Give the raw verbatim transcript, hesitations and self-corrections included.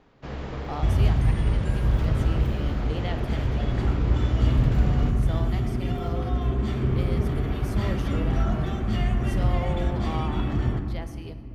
Uh, so yeah, I'm actually gonna be Jesse in eight out of ten games. So next game mode is gonna be Sword Showdown. So uh, Jesse.